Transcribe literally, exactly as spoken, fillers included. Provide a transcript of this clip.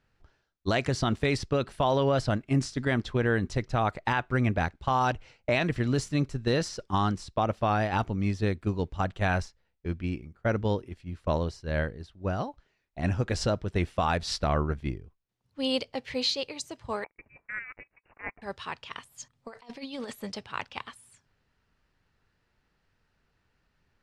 Like us on Facebook, follow us on Instagram, Twitter, and TikTok at Bringing Back Pod. And if you're listening to this on Spotify, Apple Music, Google Podcasts, it would be incredible if you follow us there as well and hook us up with a five-star review. We'd appreciate your support for our podcast, wherever you listen to podcasts.